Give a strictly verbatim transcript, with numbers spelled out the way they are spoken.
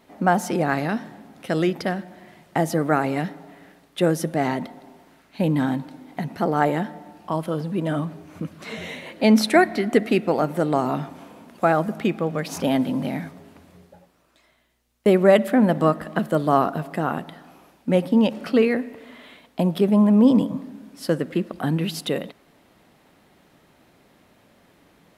Maaseiah, Kelita, Azariah, Jozabad, Hanan, and Pelaiah, all those we know, instructed the people of the law while the people were standing there. They read from the book of the law of God, making it clear and giving the meaning so the people understood.